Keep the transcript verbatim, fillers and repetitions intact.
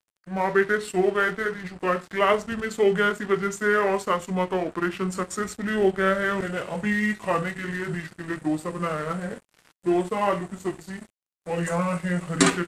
माँ बेटे सो गए थे। रीशु का क्लास भी मिस हो गया इसी वजह से, और सासू माँ का ऑपरेशन सक्सेसफुली हो गया है। मैंने अभी खाने के लिए रीशु के लिए डोसा बनाया है, डोसा आलू की सब्जी, और यहाँ है हरी